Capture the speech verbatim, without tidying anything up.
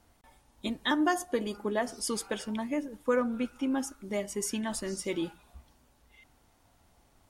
En ambas películas sus personajes fueron víctimas de asesinos en serie.